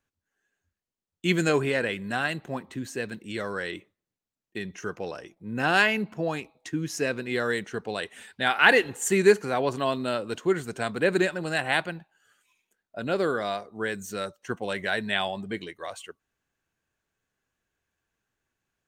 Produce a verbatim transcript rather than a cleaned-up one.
even though he had a nine point two seven E R A in triple A. nine point two seven E R A in triple A. Now, I didn't see this because I wasn't on uh, the Twitters at the time, but evidently when that happened, another uh, Reds uh, triple A guy now on the big league roster